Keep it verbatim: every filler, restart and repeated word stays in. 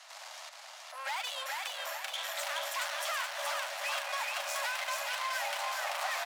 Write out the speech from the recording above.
Ready, ready, ready. Chop, chop, chop. Read my